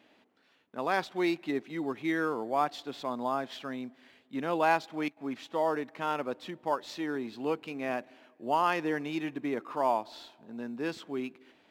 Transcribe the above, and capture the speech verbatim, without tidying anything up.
Now, last week, if you were here or watched us on live stream, you know last week we've started kind of a two-part series looking at why there needed to be a cross. And then this week,